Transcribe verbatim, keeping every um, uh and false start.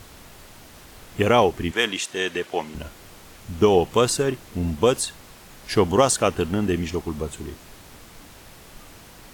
Era o priveliște de pomină. Două păsări, un băț și o broască atârnând de mijlocul bățului.